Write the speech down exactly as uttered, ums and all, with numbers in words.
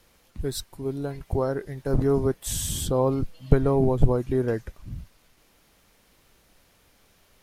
His Quill and Quire interview with Saul Bellow was widely read.